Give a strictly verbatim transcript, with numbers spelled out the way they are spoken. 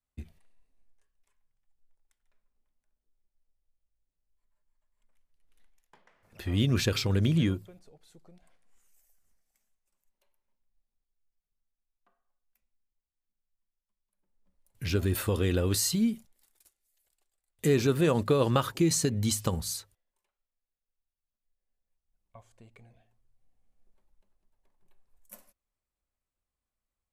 Puis nous cherchons le milieu. Je vais forer là aussi, et je vais encore marquer cette distance.